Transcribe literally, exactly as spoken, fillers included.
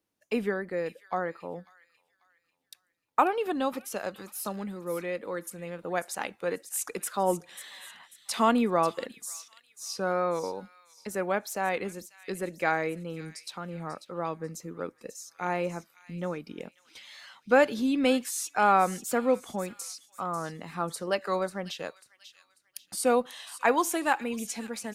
a very good article. I don't even know if it's a, if it's someone who wrote it or it's the name of the website, but it's it's called Tony Robbins. So is it a website? Is it is it a guy named Tony Har- Robbins who wrote this? I have no idea. But he makes um, several points on how to let go of a friendship. So I will say that maybe ten percent